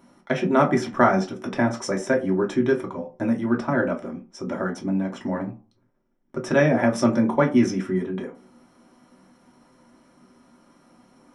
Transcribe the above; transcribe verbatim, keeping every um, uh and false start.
"I should not be surprised if the tasks I set you were too difficult, and that you were tired of them," said the herdsman next morning. "But today I have something quite easy for you to do."